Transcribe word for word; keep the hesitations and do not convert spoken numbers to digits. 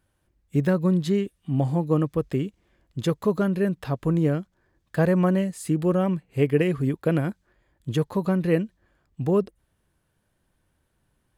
ᱤᱫᱟᱜᱩᱧᱡᱤ ᱢᱚᱦᱟᱜᱚᱱᱚᱯᱚᱛᱤ ᱡᱚᱠᱠᱷᱚᱜᱟᱱ ᱨᱮᱱ ᱛᱷᱟᱯᱚᱱᱤᱭᱟᱹ ᱠᱟᱨᱮᱢᱟᱱᱮ ᱥᱤᱵᱚᱨᱟᱢ ᱦᱮᱜᱲᱮᱭ ᱦᱩᱭᱩᱜ ᱠᱟᱱᱟ ᱡᱚᱠᱠᱷᱚᱜᱟᱱ ᱨᱮᱱ ᱵᱳᱫᱽᱫᱚ